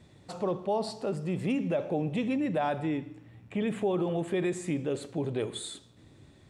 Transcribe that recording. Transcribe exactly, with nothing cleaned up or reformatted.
as propostas de vida com dignidade que lhe foram oferecidas por Deus.